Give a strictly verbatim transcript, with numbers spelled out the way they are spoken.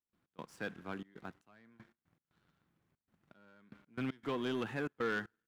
dot set value at time. Um, then we've got a little helper